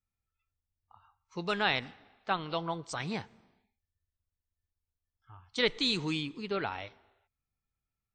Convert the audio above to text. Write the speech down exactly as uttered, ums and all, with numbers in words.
啊，佛本来当拢拢知影啊，这个智慧为倒来，